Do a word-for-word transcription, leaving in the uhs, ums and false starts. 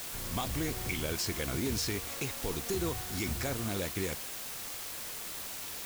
Maple, el alce canadiense, es portero y encarna la creatividad.